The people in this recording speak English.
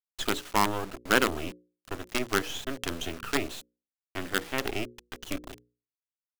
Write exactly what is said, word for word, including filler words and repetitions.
This was followed readily, for the feverish symptoms increased, and her head ached acutely.